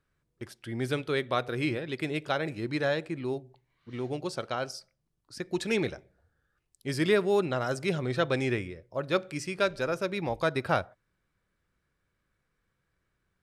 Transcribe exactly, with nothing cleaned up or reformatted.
Extremism तो एक बात रही है, लेकिन एक कारण ये भी रहा है कि लोग लोगों को सरकार से कुछ नहीं मिला, इसलिए वो नाराजगी हमेशा बनी रही है। और जब किसी का जरा सा भी मौका दिखा